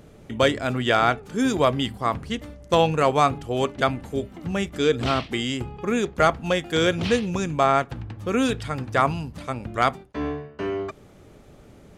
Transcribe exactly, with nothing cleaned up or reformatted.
ใบอนุญาตถือว่ามีความผิดต้องระวังโทษจำคุกไม่เกินห้าปีหรือปรับไม่เกิน หนึ่งหมื่น บาทหรือทั้งจำทั้งปรับ